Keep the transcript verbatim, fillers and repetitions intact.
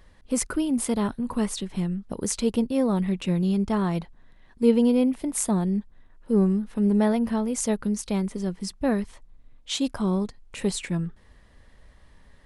His queen set out in quest of him, but was taken ill on her journey and died, leaving an infant son, whom, from the melancholy circumstances of his birth, she called Tristram.